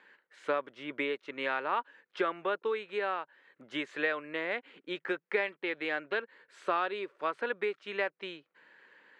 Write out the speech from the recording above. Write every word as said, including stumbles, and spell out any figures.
सब्जी बेचने आह्ला चंबत होई गया जिसलै उन्नै इक घैंटे दे अंदर सारी फसल बेची लैती।